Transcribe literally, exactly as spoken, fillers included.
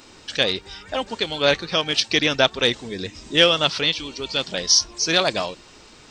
Aí. Era um Pokémon, galera, que eu realmente queria andar por aí com ele. Eu na frente e os outros atrás. Seria legal.